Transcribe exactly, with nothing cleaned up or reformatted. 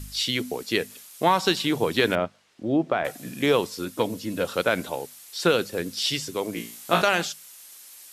七火箭。蛙式七火箭呢，五百六十公斤的核弹头射程七十公里。那当然。